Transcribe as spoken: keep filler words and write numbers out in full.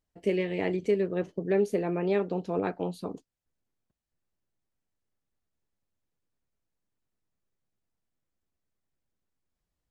télé-réalité, le vrai problème, c'est la manière dont on la consomme.